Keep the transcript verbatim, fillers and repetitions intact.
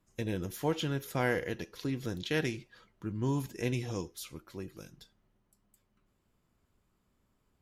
and an unfortunate fire at the Cleveland jetty removed any hopes for Cleveland.